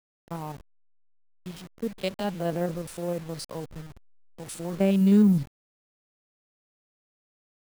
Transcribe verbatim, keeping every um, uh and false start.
Uh, you could get that letter before it was opened, before they knew.